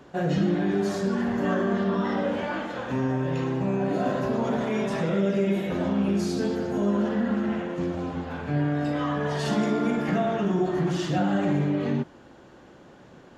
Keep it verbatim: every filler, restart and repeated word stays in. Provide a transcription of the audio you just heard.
ชีวิตของลูกผู้ชาย